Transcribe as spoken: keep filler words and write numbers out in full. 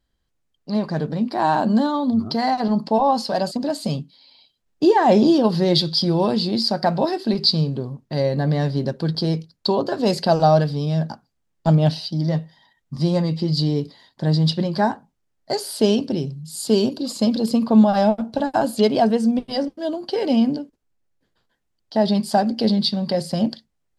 Eu quero brincar. Não, não Né? quero, não posso. Era sempre assim. E aí eu vejo que hoje isso acabou refletindo, eh, na minha vida, porque toda vez que a Laura vinha, a minha filha, vinha me pedir para a gente brincar, é sempre, sempre, sempre assim, com o maior prazer, e às vezes mesmo eu não querendo, que a gente sabe que a gente não quer sempre.